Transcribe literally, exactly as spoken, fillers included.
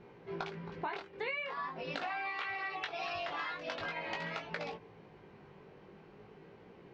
Faster! Happy birthday! Happy birthday!